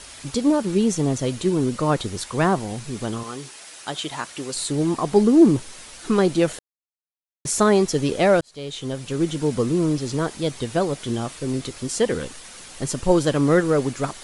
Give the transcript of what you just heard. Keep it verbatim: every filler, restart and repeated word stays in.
"Did not reason as I do in regard to this gravel," he went on, "I should have to assume a balloon. My dear friend, the science of the aerostation of dirigible balloons is not yet developed enough for me to consider it, and suppose that a murderer would drop